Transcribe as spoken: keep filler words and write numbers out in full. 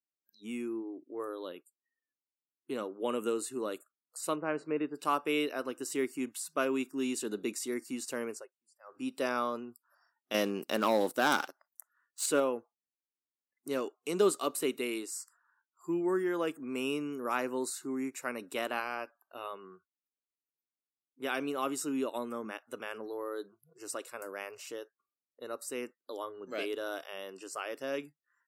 you were like, you know, one of those who like sometimes made it to top eight at like the Syracuse biweeklies or the big Syracuse tournaments like Beatdown and and all of that. So, you know, in those upstate days, who were your like main rivals? Who were you trying to get at? Um, yeah, I mean, obviously we all know Ma- the Mandalord just like kind of ran shit in upstate along with right. Beta and Josiah Tag.